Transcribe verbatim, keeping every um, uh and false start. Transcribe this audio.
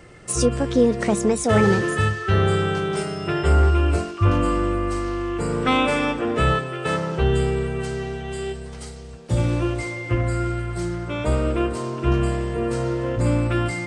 Super cute Christmas ornaments.